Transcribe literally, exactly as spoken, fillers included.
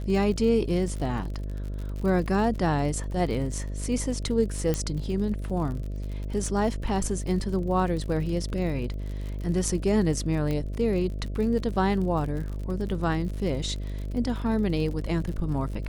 The idea is that, where a god dies, that is, ceases to exist in human form, his life passes into the waters where he is buried, and this again is merely a theory to bring the divine water, or the divine fish, into harmony with anthropomorphic